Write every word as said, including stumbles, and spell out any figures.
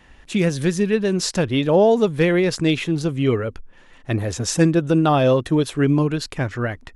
She has visited and studied all the various nations of Europe, and has ascended the Nile to its remotest cataract.